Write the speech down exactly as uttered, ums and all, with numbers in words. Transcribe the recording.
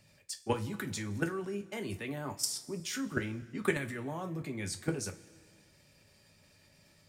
Well, you can do literally anything else. With TruGreen, you can have your lawn looking as good as a